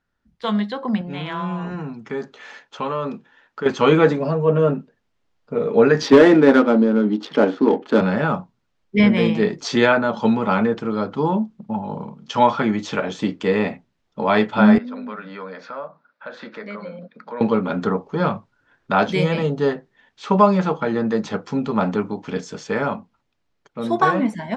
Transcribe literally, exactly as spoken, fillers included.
점이 조금 있네요. 음, 그, 저는, 그, 저희가 지금 한 거는, 그, 원래 지하에 내려가면은 위치를 알 수가 없잖아요. 근데 네네. 이제 지하나 건물 안에 들어가도, 어, 정확하게 위치를 알 수 있게 와이파이 정보를 음, 이용해서 할 수 있게끔 네네. 그런 걸 만들었고요. 나중에는 네네. 이제 소방에서 관련된 제품도 만들고 그랬었어요. 그런데, 소방회사요?